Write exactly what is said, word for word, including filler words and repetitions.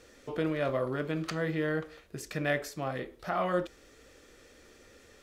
Open, we have our ribbon right here. This connects my power.